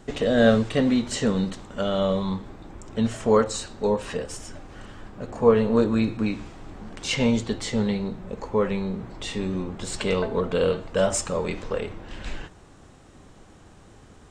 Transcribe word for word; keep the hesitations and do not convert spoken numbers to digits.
um, can be tuned um, in fourths or fifths. According, we, we, we change the tuning according to the scale or the, the scale we play.